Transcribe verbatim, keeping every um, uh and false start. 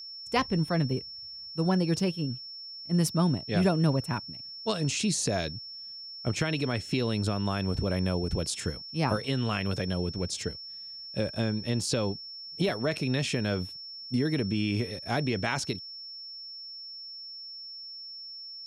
step in front of the the one that you're taking in this moment. Yeah. You don't know what's happening. Well, and she said, I'm trying to get my feelings on line with what I know with what's true. Yeah. Or in line with I know with what's true. Uh, um, and so, yeah, recognition of you're going to be, I'd be a basket